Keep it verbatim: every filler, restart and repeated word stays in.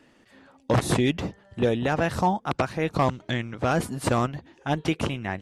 Au sud, le Laveron apparaît comme une vaste zone anticlinale.